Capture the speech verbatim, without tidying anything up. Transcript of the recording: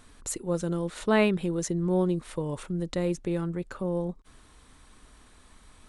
It was an old flame he was in mourning for from the days beyond recall.